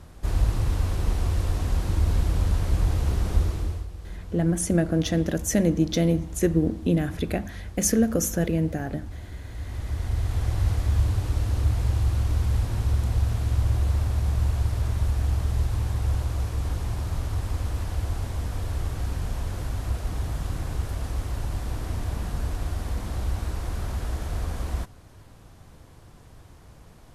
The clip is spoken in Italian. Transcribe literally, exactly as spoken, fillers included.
La massima concentrazione di geni di zebù in Africa è sulla costa orientale.